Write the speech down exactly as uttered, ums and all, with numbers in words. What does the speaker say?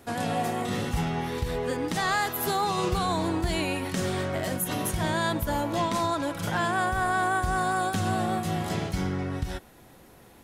The night's so lonely, and sometimes I wanna cry.